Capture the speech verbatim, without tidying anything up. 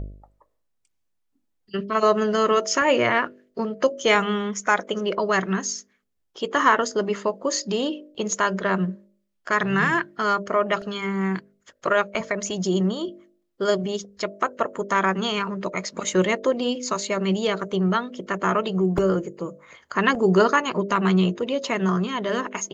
Mmm, kalau menurut saya, untuk yang starting di awareness, kita harus lebih fokus di Instagram. Karena, eee, produknya produk F M C G ini lebih cepat perputarannya ya untuk exposure-nya tuh di sosial media ketimbang kita taruh di Google gitu. Karena Google kan yang utamanya itu dia channel-nya adalah S